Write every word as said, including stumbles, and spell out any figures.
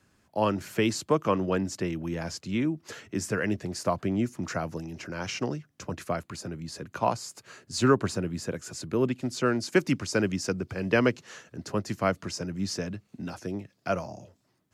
On Facebook on Wednesday, we asked you, is there anything stopping you from traveling internationally? twenty-five percent of you said costs, zero percent of you said accessibility concerns, fifty percent of you said the pandemic, and twenty-five percent of you said nothing at all.